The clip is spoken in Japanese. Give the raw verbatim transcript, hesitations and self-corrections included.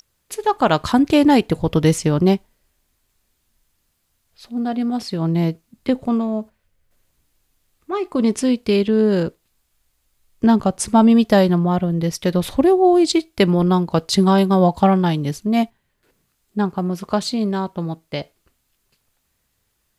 つだから関係ないってことですよね。そうなりますよね。で、このマイクについているなんかつまみみたいのもあるんですけど、それをいじってもなんか違いがわからないんですね。なんか難しいなと思って。